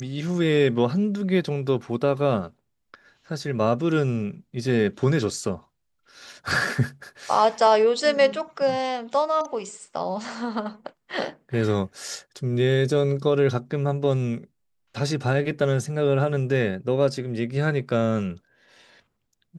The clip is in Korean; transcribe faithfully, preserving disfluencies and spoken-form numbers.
이후에 뭐 한두 개 정도 보다가 사실 마블은 이제 보내줬어. 맞아. 요즘에 조금 떠나고 있어. 그래서 좀 예전 거를 가끔 한번 다시 봐야겠다는 생각을 하는데 너가 지금 얘기하니까